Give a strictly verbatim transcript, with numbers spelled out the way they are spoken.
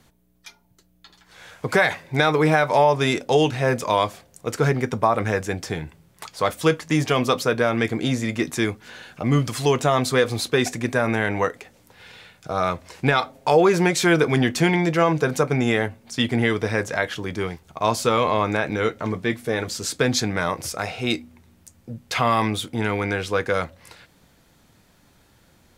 Okay, now that we have all the old heads off, let's go ahead and get the bottom heads in tune. So I flipped these drums upside down, make them easy to get to. I moved the floor tom so we have some space to get down there and work. Uh, now, always make sure that when you're tuning the drum that it's up in the air so you can hear what the head's actually doing. Also, on that note, I'm a big fan of suspension mounts. I hate toms, you know, when there's like a